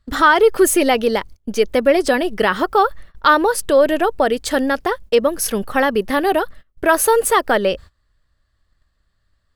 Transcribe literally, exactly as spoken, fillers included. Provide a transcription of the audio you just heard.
ଭାରି ଖୁସି ଲାଗିଲା ଯେତେବେଳେ ଜଣେ ଗ୍ରାହକ ଆମ ଷ୍ଟୋରର ପରିଚ୍ଛନ୍ନତା ଏବଂ ଶୃଙ୍ଖଳା ବିଧାନର ପ୍ରଶଂସା କଲେ।